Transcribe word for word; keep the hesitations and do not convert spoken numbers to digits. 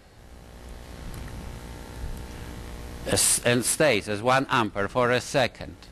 L stays as one ampere for a second.